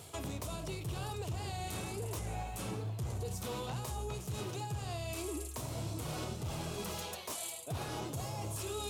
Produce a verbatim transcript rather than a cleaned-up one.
Everybody come hang. Let's go out with a bang. I'm way too